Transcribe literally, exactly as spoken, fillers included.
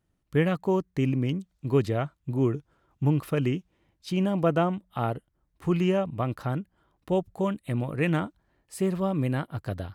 ᱯᱮᱲᱟ ᱠᱚ ᱛᱤᱞᱢᱤᱧ, ᱜᱚᱡᱟ, ᱜᱩᱲ, ᱢᱩᱝᱯᱷᱚᱞᱤ, ᱪᱤᱱᱟᱵᱟᱫᱟᱢ ᱟᱨ ᱯᱷᱩᱞᱤᱭᱟ ᱵᱟᱝᱠᱷᱟᱱ ᱯᱚᱯᱠᱚᱨᱱ ᱮᱢᱚᱜ ᱨᱮᱱᱟᱜ ᱥᱮᱨᱣᱟ ᱢᱮᱱᱟᱜ ᱟᱠᱟᱫᱟ ᱾